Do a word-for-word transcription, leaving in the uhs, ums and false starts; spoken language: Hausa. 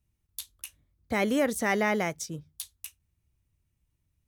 Taliyar ta lalace.